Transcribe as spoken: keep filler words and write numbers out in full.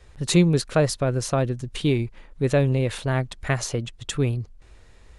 The tomb was close by the side of the pew, with only a flagged passage between.